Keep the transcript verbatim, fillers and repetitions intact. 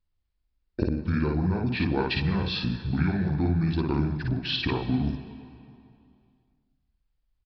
Obupiira bulina bukye bwa kinyaatsi buri omunda omu maizi agari omu kibokisi kya bururu.